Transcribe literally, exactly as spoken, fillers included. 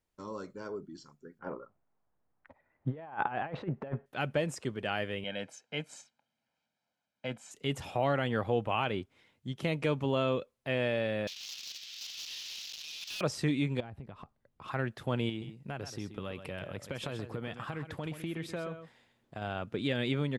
know, like that would be something. I don't know. Yeah, I actually I've, I've been scuba diving, and it's it's it's it's hard on your whole body. You can't go below uh, a suit. You can go, I think, one hundred twenty, not a suit, but like uh, like specialized equipment, one hundred twenty feet or so. Uh, but you know, even when you're